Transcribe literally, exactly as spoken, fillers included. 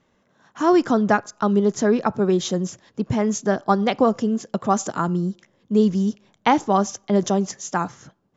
how we conduct our military operations depends the on networkings across the army navy air force and the joint staff